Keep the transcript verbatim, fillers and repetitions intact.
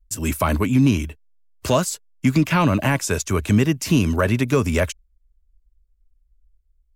easily find what you need. Plus, you can count on access to a committed team ready to go the extra